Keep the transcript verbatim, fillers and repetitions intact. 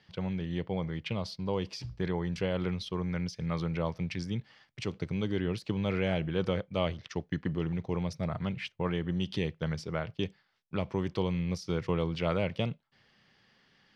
Antrenmanı da iyi yapamadığı için aslında o eksikleri, oyuncu ayarlarının sorunlarını senin az önce altını çizdiğin birçok takımda görüyoruz ki bunlar Real bile da- dahil. Çok büyük bir bölümünü korumasına rağmen işte oraya bir Miki eklemesi belki Laprovitola'nın nasıl rol alacağı derken